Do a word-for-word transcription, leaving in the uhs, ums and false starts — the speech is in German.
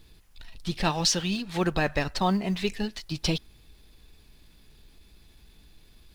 Die Karosserie wurde bei Bertone entwickelt, die Technik